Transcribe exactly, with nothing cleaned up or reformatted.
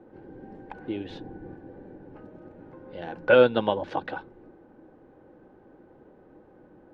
Views. Yeah, burn the motherfucker.